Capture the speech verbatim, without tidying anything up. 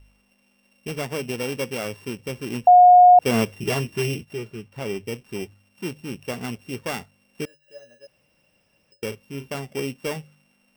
经常会留了一个表示，这是因这样提案之一，就是他有一个组自治专案计划，就是希望能够在咨商会议中